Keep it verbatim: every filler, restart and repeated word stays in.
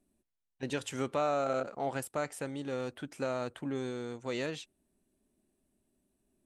C'est-à-dire, tu veux pas, on reste pas à Ksamil euh, toute la, tout le voyage.